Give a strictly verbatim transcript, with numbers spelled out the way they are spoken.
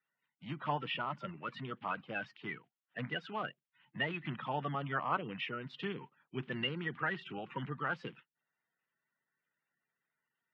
You call the shots on what's in your podcast queue. And guess what? Now you can call them on your auto insurance too with the Name Your Price tool from Progressive.